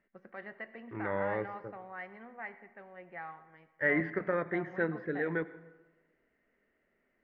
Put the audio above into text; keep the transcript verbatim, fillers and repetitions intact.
Você pode até pensar, ah, Nossa, nossa, online não vai ser tão legal, mas é isso que eu nossa, tava dá pensando. muito Você leu certo. meu,